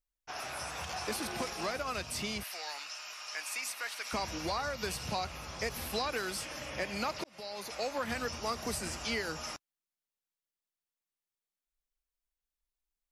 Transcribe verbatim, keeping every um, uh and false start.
This was put right on a tee for him. And see Svechnikov wire this puck. It flutters and knuckleballs over Henrik Lundqvist's ear.